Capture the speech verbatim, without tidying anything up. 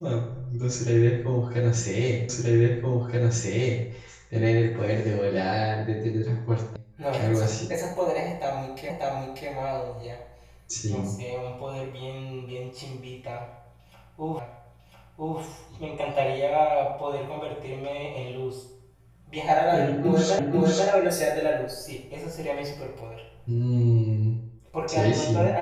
Bueno, entonces la idea es como que no sé, entonces la idea es como que no sé, tener el poder de volar, de teletransporte, No, es que algo esos, así. esos poderes están muy, que, están muy quemados ya. No Sí. sé, un poder bien, bien chimbita. Uf, uf, me encantaría poder convertirme en luz. Viajar a la luz, moverme, moverme a la velocidad de la luz, sí, eso sería mi superpoder. Mm, Porque al sí, momento de, sí.